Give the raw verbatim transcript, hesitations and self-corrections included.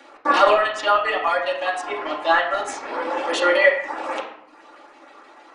Hello, Jumpy. I'm R J Fensky from Diamonds. Wish you were here.